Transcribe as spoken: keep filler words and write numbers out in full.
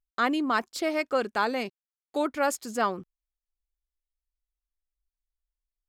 आनी मातशें हें करतालें, को ट्रस्ट जावन.